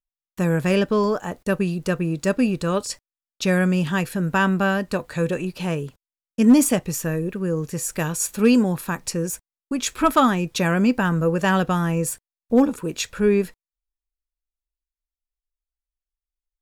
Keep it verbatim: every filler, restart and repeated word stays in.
They're available at w w w dot jeremy dash bamber dot co dot u k. In this episode, we'll discuss three more factors which provide Jeremy Bamber with alibis, all of which prove